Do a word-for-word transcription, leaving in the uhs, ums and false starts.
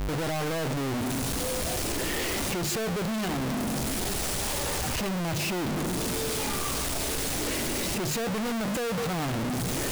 that I love you. He said to him, tend my sheep. He said to him the third time,